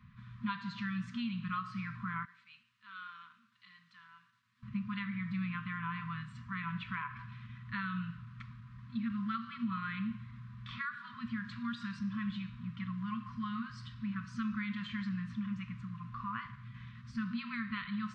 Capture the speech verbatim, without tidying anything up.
not just your own skating, but also your choreography. Um, and uh, I think whatever you're doing out there in Iowa is right on track. Um, you have a lovely line. Careful with your torso. Sometimes you, you get a little closed. We have some grand gestures, and then sometimes it gets a little caught. So be aware of that, and you'll